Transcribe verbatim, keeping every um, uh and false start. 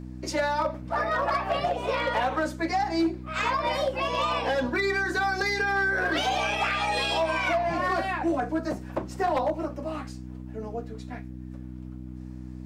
Chap. Ever spaghetti. And readers are leaders. Okay, good. Oh, I put this. Stella, open up the box. I don't know what to expect.